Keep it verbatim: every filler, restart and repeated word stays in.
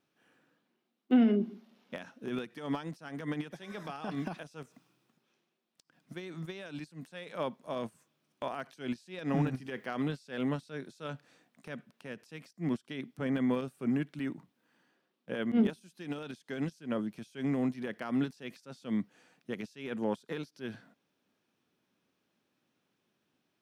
Mm. Ja, jeg ved ikke, det var mange tanker, men jeg tænker bare om, altså, ved, ved at ligesom tage op og, og aktualisere nogle mm. af de der gamle salmer, så, så kan, kan teksten måske på en eller anden måde få nyt liv. Um, mm. Jeg synes, det er noget af det skønneste, når vi kan synge nogle af de der gamle tekster, som jeg kan se, at vores ældste